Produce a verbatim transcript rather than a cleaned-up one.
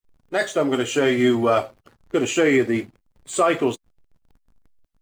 Next, I'm going to show you uh, going to show you the cycles